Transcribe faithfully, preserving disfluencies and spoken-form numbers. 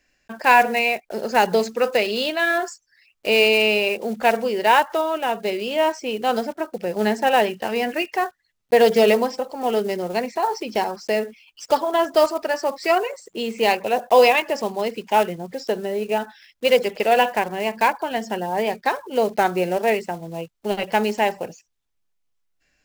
carne, o sea, dos proteínas, eh, un carbohidrato, las bebidas y no, no se preocupe, una ensaladita bien rica, pero yo le muestro como los menús organizados y ya usted escoja unas dos o tres opciones y si algo, las- obviamente son modificables, ¿no? Que usted me diga, mire, yo quiero la carne de acá con la ensalada de acá, lo, también lo revisamos, no hay, no hay camisa de fuerza.